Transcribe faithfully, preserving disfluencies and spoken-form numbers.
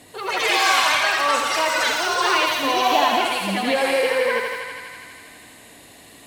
Oh my god! Oh, God, this is high school. Yeah, this is